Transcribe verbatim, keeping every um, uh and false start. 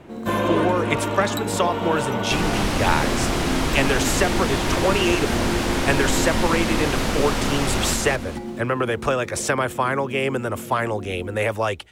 for its freshmen, sophomores, and G League guys, and they're separated, twenty-eight of them, and they're separated into four teams of seven. And remember, they play like a semifinal game and then a final game, and they have like